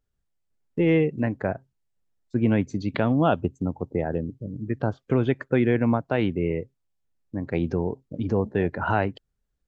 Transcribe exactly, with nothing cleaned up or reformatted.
で、なんか、次のいちじかんは別のことやるみたいな。で、タスプロジェクトいろいろまたいで、なんか移動、移動というか、はい、